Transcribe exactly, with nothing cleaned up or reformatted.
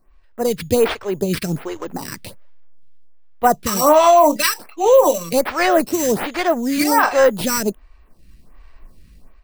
but it's basically based on Fleetwood Mac. But the, oh, that's cool. It's really cool. She did a really yeah. good job.